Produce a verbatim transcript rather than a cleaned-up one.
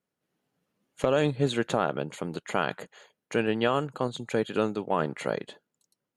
Following his retirement from the track, Trintignant concentrated on the wine trade.